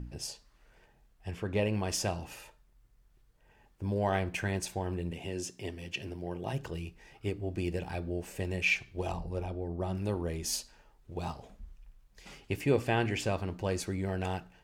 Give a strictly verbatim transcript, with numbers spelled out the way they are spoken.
and forgetting myself, the more I am transformed into his image, and the more likely it will be that I will finish well, that I will run the race well. If you have found yourself in a place where you are not